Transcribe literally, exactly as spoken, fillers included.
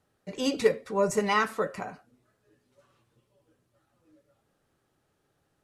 Egypt was in Africa.